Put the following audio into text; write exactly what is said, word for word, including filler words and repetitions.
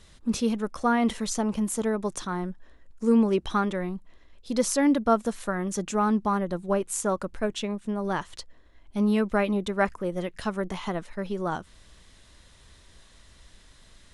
When he had reclined for some considerable time, gloomily pondering, he discerned above the ferns a drawn bonnet of white silk approaching from the left, and Eobright knew directly that it covered the head of her he loved.